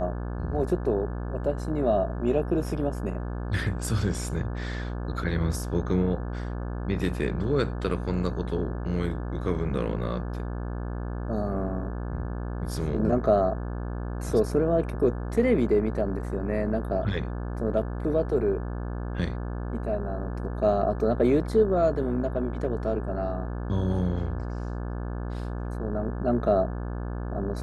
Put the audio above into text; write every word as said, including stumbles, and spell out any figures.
もうちょっと私にはミラクルすぎますね。そうですね。わかります。僕も見てて、どうやったらこんなことを思い浮かぶんだろうなって、いつも思なんか、そう、それは結構テレビで見たんですよね。なんか、はい、そのラップバトルはい。みたいなのとか、あとなんか YouTuber でもなんか見たことあるかな。あそうなん、なんか、あの、